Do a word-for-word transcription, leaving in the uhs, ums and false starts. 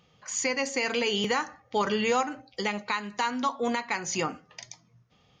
C de ser leída por Lorne cantando una canción.